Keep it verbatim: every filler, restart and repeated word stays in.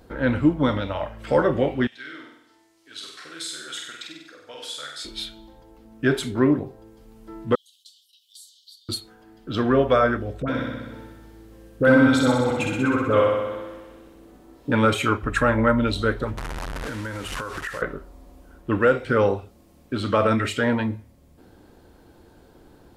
and who women are. Part of what we do is a pretty serious critique of both sexes. It's brutal, but it's is a real valuable thing. Feminists don't know what you do with that unless you're portraying women as victim and men as perpetrator. The red pill is about understanding